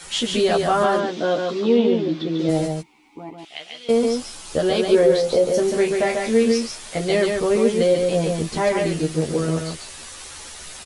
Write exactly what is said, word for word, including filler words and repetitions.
should be a bond of community between them. As it is, the laborers in some great factories and their employers live in entirely different worlds.